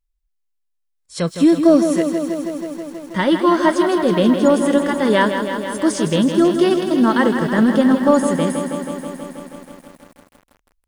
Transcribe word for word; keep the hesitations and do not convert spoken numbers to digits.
初級コース。タイ語を初めて勉強する方や少し勉強経験のある方向けのコースです。